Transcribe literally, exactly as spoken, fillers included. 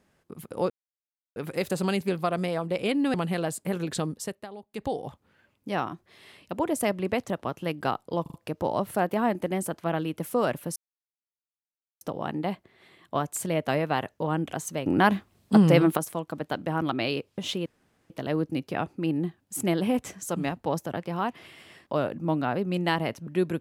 Och eftersom man inte vill vara med om det ännu, man hellre, hellre liksom sätter locket på. Ja, jag borde säga bli bättre på att lägga locket på. För att jag har en tendens att vara lite för förstående och att släta över och andras vägnar. Mm. Att även fast folk har behandlat mig skit eller utnyttja min snällhet som jag påstår att jag har. Och många i min närhet, du brukar